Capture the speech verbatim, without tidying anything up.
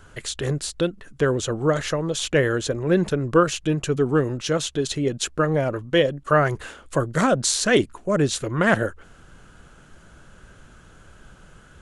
Next instant there was a rush on the stairs, and Linton burst into the room just as he had sprung out of bed, crying, "For God's sake, what is the matter?"